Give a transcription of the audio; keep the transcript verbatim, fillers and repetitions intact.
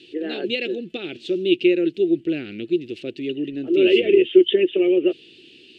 No, mi era comparso a me che era il tuo compleanno, quindi ti ho fatto gli auguri in anticipo. Allora ieri è successa una cosa